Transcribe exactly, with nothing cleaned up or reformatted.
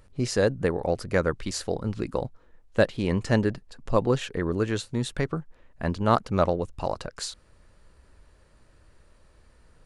He said they were altogether peaceful and legal, that he intended to publish a religious newspaper and not to meddle with politics.